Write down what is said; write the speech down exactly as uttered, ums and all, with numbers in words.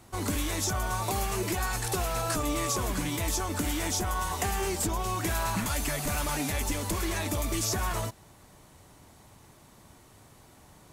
クリエーション音楽とクリエーションクリエーションクリエーション映像が毎回絡まり合い手を取り合いドンピシャの